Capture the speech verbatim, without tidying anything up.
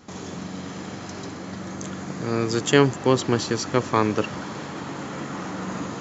зачем в космосе скафандр